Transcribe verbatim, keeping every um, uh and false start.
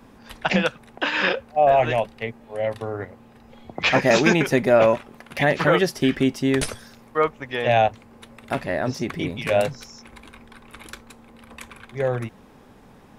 I don't... Oh, I y'all take forever. Okay, we need to go. Can I? Can broke, we just T P to you? Broke the game. Yeah. Okay, I'm TPing. Yes. We already.